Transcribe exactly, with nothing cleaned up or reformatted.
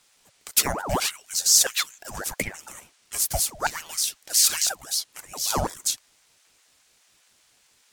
The term emotional is essentially a reference to this relentless decisiveness that exudes